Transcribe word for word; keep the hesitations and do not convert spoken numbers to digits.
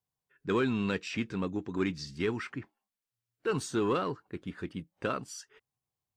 Довольно начитан, могу поговорить с девушкой. Танцевал, какие хотите танцы.